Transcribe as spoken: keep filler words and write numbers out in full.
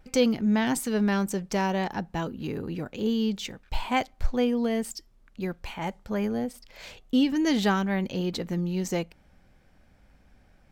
massive amounts of data about you, your age, your pet playlist, your pet playlist, even the genre and age of the music